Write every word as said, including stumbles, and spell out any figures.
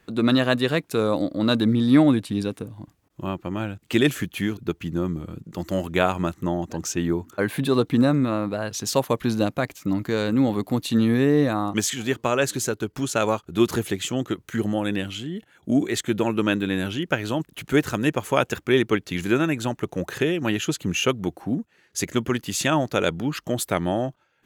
De manière indirecte, on, on a des millions d'utilisateurs. Ouais, pas mal. Quel est le futur d'Opinum dans ton regard maintenant en tant que C E O ? Le futur d'Opinum, bah, c'est cent fois plus d'impact. Donc euh, nous, on veut continuer à... Mais ce que je veux dire par là, est-ce que ça te pousse à avoir d'autres réflexions que purement l'énergie ? Ou est-ce que dans le domaine de l'énergie, par exemple, tu peux être amené parfois à interpeller les politiques ? Je vais donner un exemple concret. Moi, il y a des choses qui me choquent beaucoup. C'est que nos politiciens ont à la bouche constamment